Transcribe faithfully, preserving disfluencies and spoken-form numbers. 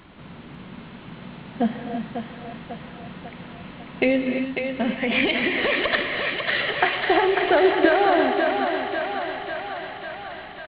I sound so dumb.